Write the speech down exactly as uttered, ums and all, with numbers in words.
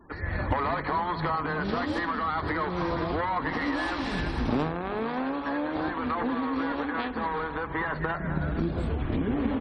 Oh, a lot of cones gone there. The track team are going to have to go walking again. And there's even no problem there for Jack Toll in the Fiesta.